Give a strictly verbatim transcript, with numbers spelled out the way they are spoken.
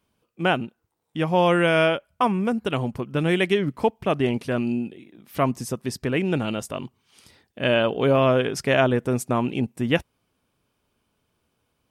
Men jag har uh, använt den här HomePod. Den har ju legat urkopplad egentligen fram tills att vi spelar in den här nästan. Uh, och jag ska i ärlighetens namn inte jätte